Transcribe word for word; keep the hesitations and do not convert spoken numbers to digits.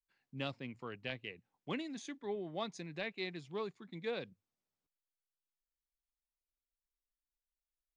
nothing for a decade. Winning the Super Bowl once in a decade is really freaking good.